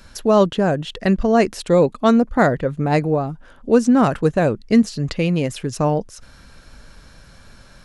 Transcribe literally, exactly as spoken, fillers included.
This well-judged and polite stroke on the part of Magua was not without instantaneous results.